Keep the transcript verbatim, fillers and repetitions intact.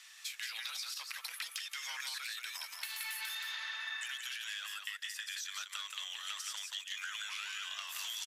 Issu du journal, ça sera plus compliqué de voir le soleil demain. Une octogénaire est décédée ce matin dans l'incendie d'une longère à Vence.